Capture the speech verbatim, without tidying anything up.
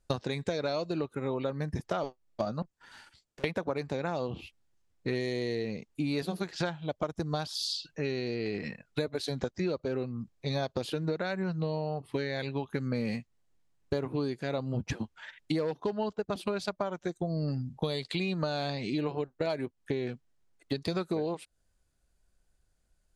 unos treinta grados de lo que regularmente estaba, ¿no? treinta, cuarenta grados. Eh, y eso fue quizás la parte más eh, representativa, pero en, en adaptación de horarios no fue algo que me perjudicara mucho. ¿Y a vos cómo te pasó esa parte con, con el clima y los horarios? Que yo entiendo que vos